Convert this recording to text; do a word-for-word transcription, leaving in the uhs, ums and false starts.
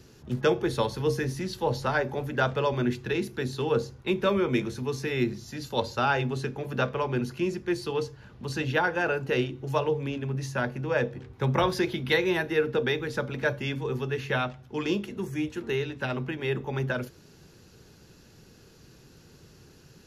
Então, pessoal, se você se esforçar e convidar pelo menos três pessoas, então, meu amigo, se você se esforçar e você convidar pelo menos quinze pessoas, você já garante aí o valor mínimo de saque do app. Então, para você que quer ganhar dinheiro também com esse aplicativo, eu vou deixar o link do vídeo dele, tá? No primeiro comentário.